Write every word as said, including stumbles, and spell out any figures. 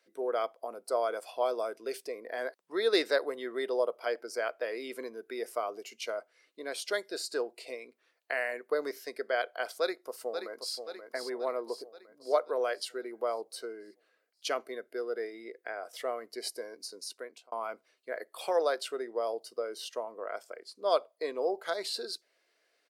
brought up on a diet of high load lifting. And really that when you read a lot of papers out there, even in the B F R literature, you know, strength is still king. And when we think about athletic performance, athletic performance and we want to look at what relates really well to jumping ability, uh, throwing distance and sprint time, you know, it correlates really well to those stronger athletes. Not in all cases.